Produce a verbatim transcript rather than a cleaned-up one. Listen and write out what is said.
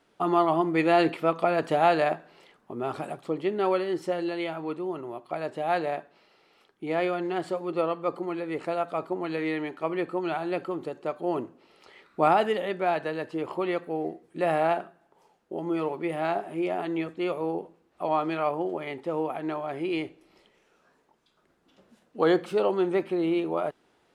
أمرهم بذلك، فقال تعالى: وما خلقت الجن والإنس إلا ليعبدون. وقال تعالى: يا أيها الناس اعبدوا ربكم الذي خلقكم والذين من قبلكم لعلكم تتقون. وهذه العبادة التي خلقوا لها وأمروا بها هي أن يطيعوا أوامره وينتهوا عن نواهيه ويكثروا من ذكره